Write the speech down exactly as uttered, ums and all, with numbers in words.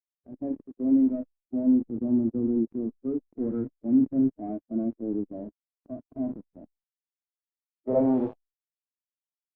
Thanks for joining us this morning for Government Building Group's first quarter twenty twenty-five financial results conference call.